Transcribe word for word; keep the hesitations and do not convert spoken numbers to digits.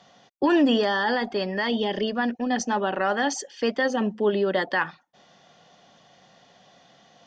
Un dia a la tenda hi arriben unes noves rodes fetes amb poliuretà.